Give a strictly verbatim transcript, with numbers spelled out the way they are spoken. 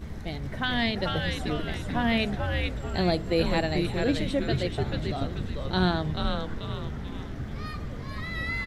mankind, and the history of mankind, and like they had a nice relationship, but they fell in love. Um,